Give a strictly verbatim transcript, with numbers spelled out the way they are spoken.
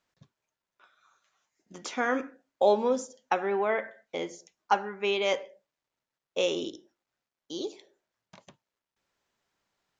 The term "almost everywhere" is abbreviated A E.